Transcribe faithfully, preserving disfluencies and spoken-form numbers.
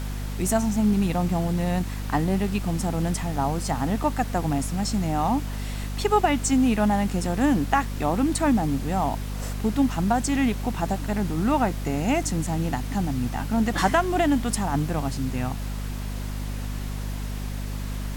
의사 선생님이 이런 경우는 알레르기 검사로는 잘 나오지 않을 것 같다고 말씀하시네요. 피부 발진이 일어나는 계절은 딱 여름철만이고요. 보통 반바지를 입고 바닷가를 놀러 갈 때 증상이 나타납니다. 그런데 바닷물에는 또 잘 안 들어가신대요.